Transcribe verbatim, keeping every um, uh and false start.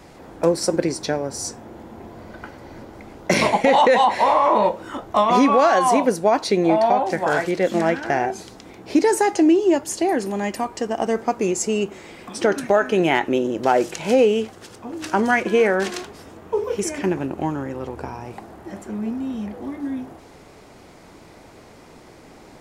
Oh, somebody's jealous. oh, oh, he was. He was watching you oh talk to her. He didn't gosh. like that. He does that to me upstairs when I talk to the other puppies. He starts oh barking God. at me like, hey, oh I'm right God. here. Oh He's God. kind of an ornery little guy. That's what we need, ornery.